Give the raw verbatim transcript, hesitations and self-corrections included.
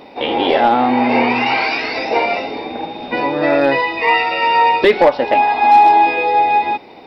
Maybe, um... three fourths, I think.